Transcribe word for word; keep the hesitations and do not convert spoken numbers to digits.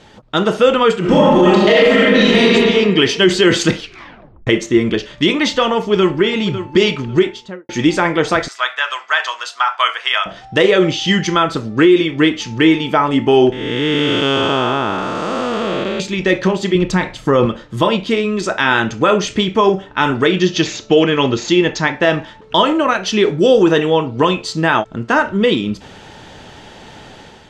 And the third and most important point, everybody hates the English. No, seriously. Hates the English. The English start off with a really big, rich territory. These Anglo-Saxons, like they're the red on this map over here. They own huge amounts of really rich, really valuable... They're constantly being attacked from Vikings and Welsh people, and raiders just spawn in on the scene, attack them. I'm not actually at war with anyone right now, and that means